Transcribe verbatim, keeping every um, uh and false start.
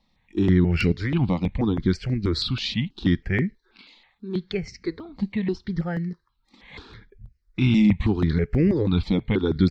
Et aujourd'hui, on va répondre à une question de Sushi qui était... Mais qu'est-ce que donc que le speedrun ? Et pour y répondre, on a fait appel à deux